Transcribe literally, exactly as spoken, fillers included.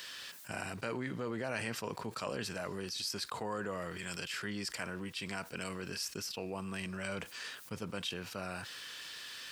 Uh, but we but we got a handful of cool colors of that, where it's just this corridor, you know, the trees kind of reaching up and over this this little one lane road with a bunch of uh,